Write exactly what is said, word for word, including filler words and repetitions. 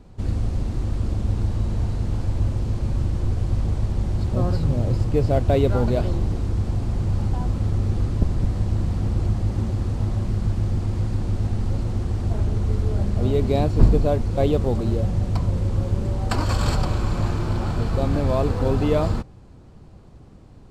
अच्छा, इसके साथ टाई अप हो गया। अब ये गैस इसके साथ टाई अप हो गई है। इसका हमने वाल्व खोल दिया।